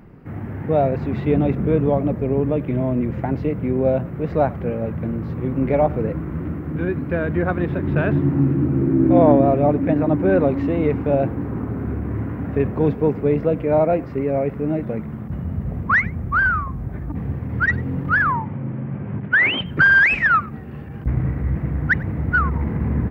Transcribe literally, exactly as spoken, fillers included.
Well, as you see a nice bird walking up the road, like, you know, and you fancy it, you uh, whistle after it, like, and see if you can get off with it. Do, it, uh, do you have any success? Oh, well, it all depends on the bird, like, see, if, uh, if it goes both ways, like, you're alright, see, you're alright for the night, like.